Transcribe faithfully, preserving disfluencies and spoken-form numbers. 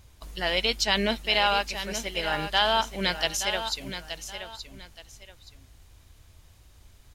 La derecha no esperaba que fuese levantada una tercera opción.